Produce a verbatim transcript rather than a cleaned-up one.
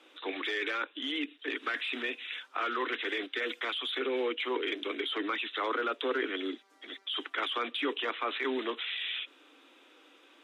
Combrera y eh, máxime a lo referente al caso cero ocho, en donde soy magistrado relator en el, en el subcaso Antioquia, fase uno,